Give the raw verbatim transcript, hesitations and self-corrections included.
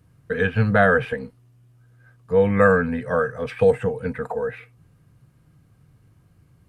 It's embarrassing. Go learn the art of social intercourse.